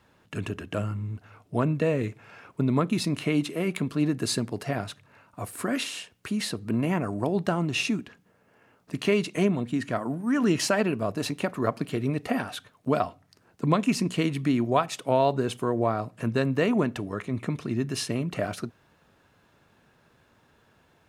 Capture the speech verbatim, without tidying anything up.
Dun dun dun dun. One day, when the monkeys in cage A completed the simple task, a fresh piece of banana rolled down the chute. The cage A monkeys got really excited about this and kept replicating the task. Well, the monkeys in cage B watched all this for a while, and then they went to work and completed the same task.